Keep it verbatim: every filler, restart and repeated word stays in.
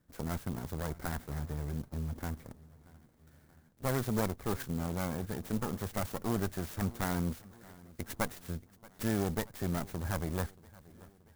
So I think that's a very powerful idea in, in the pamphlet. There is a word of caution though, though. It's important to stress that auditors sometimes expect to do a bit too much of the heavy lift